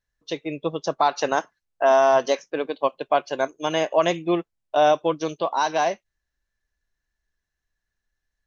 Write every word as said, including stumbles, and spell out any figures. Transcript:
হচ্ছে কিন্তু হচ্ছে পারছে না, আহ জ্যাক স্প্যারোকে ধরতে পারছে না, মানে অনেক দূর আহ, পর্যন্ত আগায়।